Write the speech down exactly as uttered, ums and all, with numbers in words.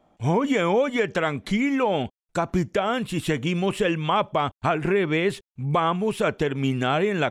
Oye, oye, tranquilo. Capitán, si seguimos el mapa al revés, vamos a terminar en la